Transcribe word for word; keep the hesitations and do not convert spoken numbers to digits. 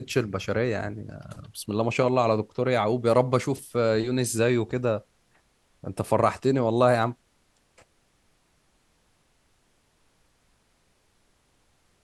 البشرية يعني. بسم الله ما شاء الله على دكتور يعقوب، يا رب اشوف يونس زيه كده. انت فرحتني والله يا عم.